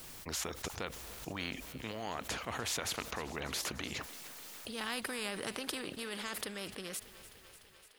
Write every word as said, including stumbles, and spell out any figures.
that, that we want our assessment programs to be. Yeah, I agree. I, I think you you would have to make the